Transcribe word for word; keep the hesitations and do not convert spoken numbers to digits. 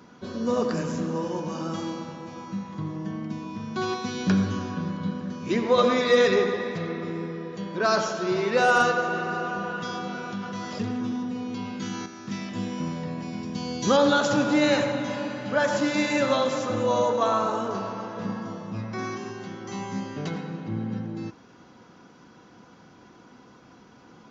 много злого. Его велели расстрелять, но на суде просил он слова.